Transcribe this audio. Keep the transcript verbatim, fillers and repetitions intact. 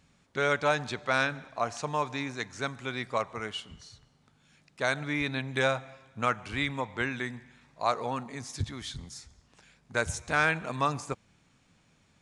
Toyota in Japan are some of these exemplary corporations. Can we in India not dream of building our own institutions that stand amongst the